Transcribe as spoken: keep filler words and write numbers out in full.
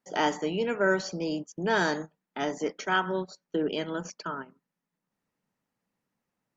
as the universe needs none as it travels through endless time.